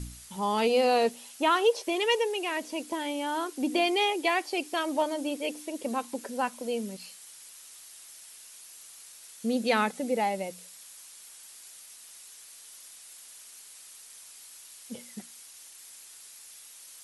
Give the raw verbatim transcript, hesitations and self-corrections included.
Hayır. Ya hiç denemedin mi gerçekten ya? Bir dene gerçekten bana diyeceksin ki bak bu kız haklıymış. Midye artı bira evet.